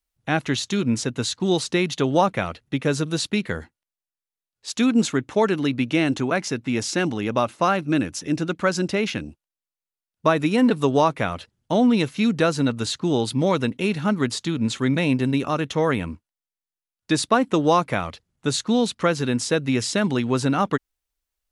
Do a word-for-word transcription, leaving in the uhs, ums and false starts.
after students at the school staged a walkout because of the speaker. Students reportedly began to exit the assembly about five minutes into the presentation. By the end of the walkout, only a few dozen of the school's more than eight hundred students remained in the auditorium. Despite the walkout, the school's president said the assembly was an opportunity